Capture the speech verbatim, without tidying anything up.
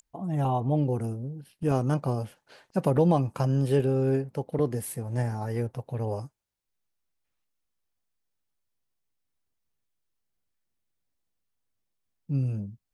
いや、モンゴル、いや、なんか、やっぱロマン感じるところですよね、ああいうところは。うん。